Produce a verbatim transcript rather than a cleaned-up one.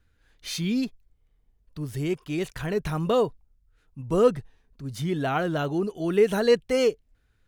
शी. तुझे केस खाणे थांबव. बघ, तुझी लाळ लागून ओले झालेत ते.